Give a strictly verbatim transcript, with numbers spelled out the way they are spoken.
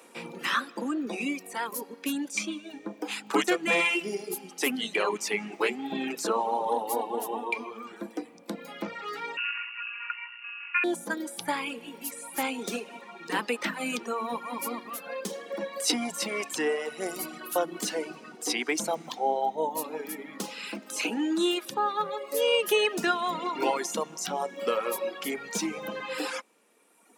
那管宇宙變遷，陪着你，正義柔情永在。生世世亦難被替代，痴痴這份情似比深海，情義放於劍道，愛心擦亮劍尖。